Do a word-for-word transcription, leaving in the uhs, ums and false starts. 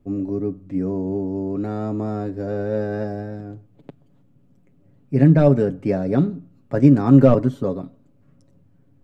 ஓம் குருப்யோ நமக. இரண்டாவது அத்தியாயம் பதினான்காவது ஸ்லோகம்.